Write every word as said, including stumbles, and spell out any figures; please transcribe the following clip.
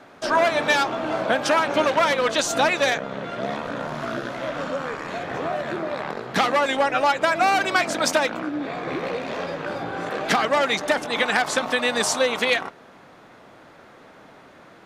Try him now and try and pull away or just stay there. Cairoli won't have liked that. No, and he makes a mistake. Cairoli's definitely going to have something in his sleeve here.